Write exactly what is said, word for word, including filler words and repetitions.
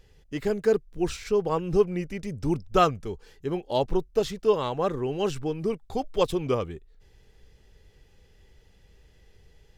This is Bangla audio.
এখানকার পোষ্য বান্ধব নীতিটি দুর্দান্ত এবং অপ্রত্যাশিত। আমার রোমশ বন্ধুর খুব পছন্দ হবে।